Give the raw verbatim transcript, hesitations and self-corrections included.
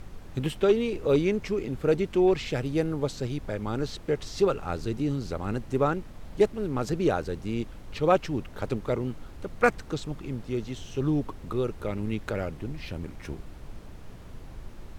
ہندوستٲنی ٲییٖن چھُ انفرٲدی طور شہرین و صحیح پیمانس پٮ۪ٹھ سِول آزٲدی ہٕنٛز ضمانت دِوان، یَتھ منٛز مذہبی آزٲدی، چھُوأ چھوٗت ختم کرُن تہٕ پرٛٮ۪تھ قٕسمُک امتیٲزی سلوٗک غٲر قونوٗنی قرار دِیُن شٲمِل چھُ۔